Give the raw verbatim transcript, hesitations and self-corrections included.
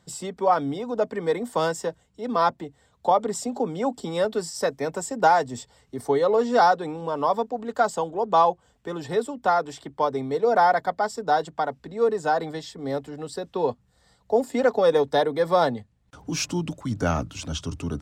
município amigo da primeira infância, IMAP, cobre cinco mil quinhentas e setenta cidades e foi elogiado em uma nova publicação global pelos resultados que podem melhorar a capacidade para priorizar investimentos no setor. Confira com Eleutério Gevani. O estudo Cuidados na Estrutura